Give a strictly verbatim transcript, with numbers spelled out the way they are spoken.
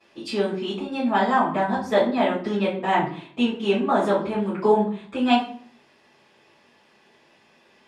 Thị trường khí thiên nhiên hóa lỏng đang hấp dẫn nhà đầu tư Nhật Bản tìm kiếm mở rộng thêm nguồn cung, thì ngành